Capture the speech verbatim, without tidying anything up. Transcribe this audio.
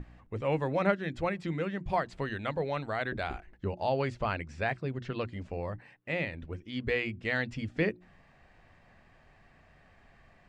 With over one hundred twenty-two million parts for your number one ride or die, you'll always find exactly what you're looking for. And with eBay Guarantee Fit,